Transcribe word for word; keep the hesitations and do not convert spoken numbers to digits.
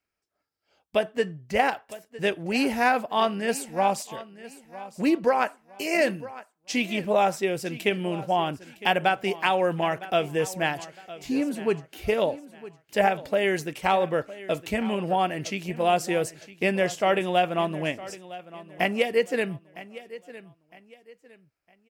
But the depth but the that depth we have on this roster, on this roster, we brought in brought Cheeky Palacios and Kim Moon Hwan at about the hour mark of this match. Teams would kill to have players the caliber of Kim Moon Hwan and Cheeky Palacios in their starting eleven on the wings. And yet it's an